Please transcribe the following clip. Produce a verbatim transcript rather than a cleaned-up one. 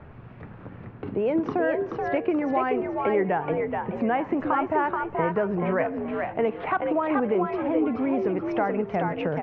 The insert, the insert stick in your stick wine, in your wine and, you're done. and you're done. It's nice and compact, and it doesn't drip. And it kept wine within ten degrees of its starting temperature.